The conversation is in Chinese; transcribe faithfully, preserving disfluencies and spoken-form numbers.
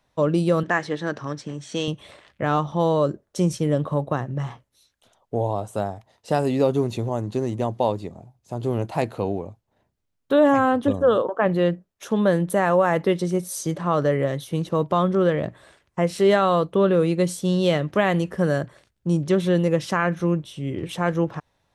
利用大学生的同情心，然后进行人口拐卖。哇塞，下次遇到这种情况，你真的一定要报警啊！像这种人太可恶了，太过对啊，就是分了。我感觉出门在外，对这些乞讨的人、寻求帮助的人，还是要多留一个心眼，不然你可能你就是那个杀猪局、杀猪盘。